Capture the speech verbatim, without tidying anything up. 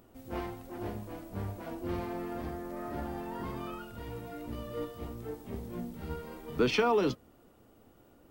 The shell is